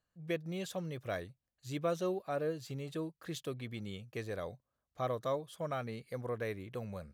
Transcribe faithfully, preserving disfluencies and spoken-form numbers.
ऋग्वेदनि समनिफ्राय जिबाजौ आरो जिनैजौ खृष्टगिबिनि गेजेराव भारतआव सनानि एमब्रयदारि दंमोन।